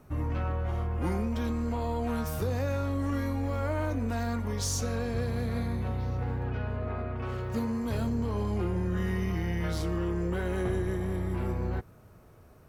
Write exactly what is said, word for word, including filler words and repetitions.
Wounded more with every word that we say. The memories remain.